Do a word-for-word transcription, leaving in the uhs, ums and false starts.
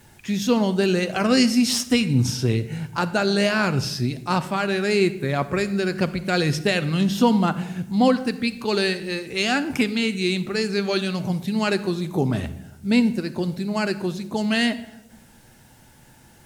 Ci sono delle resistenze ad allearsi, a fare rete, a prendere capitale esterno. Insomma, molte piccole eh, e anche medie imprese vogliono continuare così com'è, mentre continuare così com'è